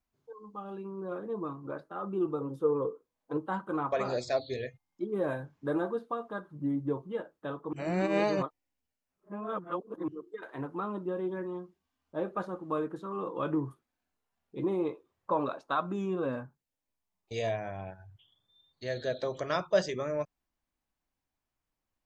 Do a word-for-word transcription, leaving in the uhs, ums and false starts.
Yang paling nggak ini Bang, nggak stabil Bang di Solo. Entah Paling kenapa. nggak stabil ya. Iya, dan aku sepakat di Jogja, Telkomsel dulu Hmm, cuma enggak, udah di Jogja enak banget jaringannya. Tapi pas aku balik ke Solo, waduh, ini kok nggak stabil ya? ya, ya gak tahu kenapa sih Bang.